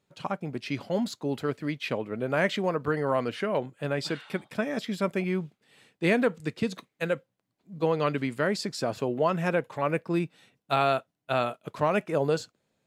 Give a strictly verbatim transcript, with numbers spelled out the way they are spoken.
talking, but she homeschooled her three children, and I actually want to bring her on the show. And I said, can, can I ask you something? You, they end up, the kids end up going on to be very successful. One had a chronically, uh, uh, a chronic illness,